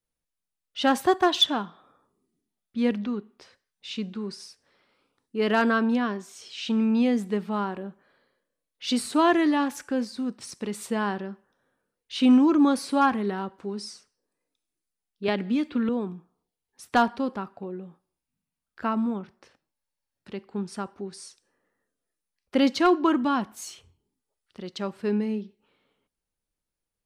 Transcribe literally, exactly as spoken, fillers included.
Și a stat așa, pierdut și dus. Era în amiazi și în miez de vară și soarele a scăzut spre seară și în urmă soarele a apus, iar bietul om sta tot acolo, ca mort, precum s-a pus. Treceau bărbați, treceau femei,